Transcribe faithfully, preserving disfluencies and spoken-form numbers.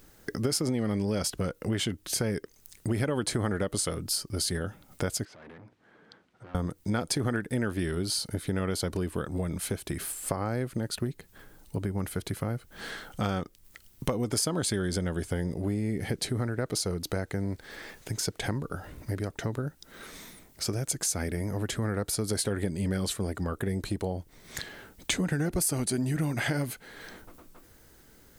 this isn't even on the list, but we should say we had over two hundred episodes this year. That's exciting. Um, not two hundred interviews. If you notice, I believe we're at one fifty-five next week. We'll be one fifty-five. Uh, but with the summer series and everything, we hit two hundred episodes back in, I think, September, maybe October. So that's exciting. Over two hundred episodes. I started getting emails from like marketing people. two hundred episodes and you don't have